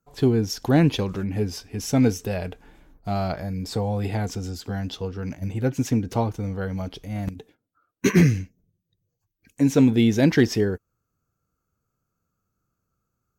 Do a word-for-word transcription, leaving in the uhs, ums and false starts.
to his grandchildren. His his son is dead, uh, and so all he has is his grandchildren, and he doesn't seem to talk to them very much. And in some of these entries here,